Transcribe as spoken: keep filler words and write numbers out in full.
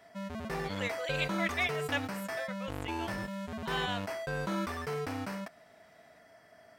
Clearly, we're trying to stop a single. Um,